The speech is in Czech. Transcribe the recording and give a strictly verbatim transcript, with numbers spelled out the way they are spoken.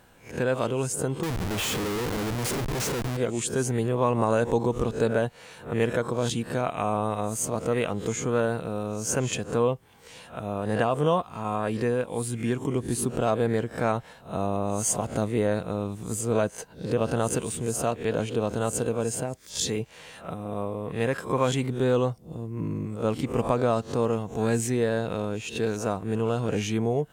které v adolescentu vyšly. Jedno z posledních, jak už jste zmiňoval, Malé Pogo pro tebe, Mirka Kovaříka a Svatavy Antošové jsem četl nedávno a jde o sbírku dopisu právě Mirka Svatavě z let devatenáct set osmdesát pět až devatenáct set devadesát tři. Mirek Kovařík byl velký propagátor poezie ještě za minulého režimu